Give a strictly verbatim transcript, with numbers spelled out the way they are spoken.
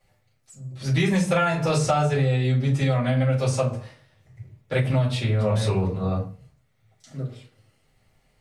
s biznis strane to sazrije i u biti ono, ne mre to sad prek noći. Apsolutno, da. Dobro.